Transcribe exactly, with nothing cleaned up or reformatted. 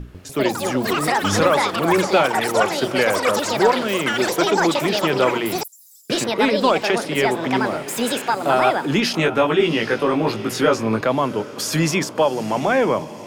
История с Дзюбой. Сразу моментально его отцепляют от сборной, и говорят, это будет лишнее давление. И, ну, отчасти я его понимаю. А, лишнее давление, которое может быть связано на команду в связи с Павлом Мамаевым,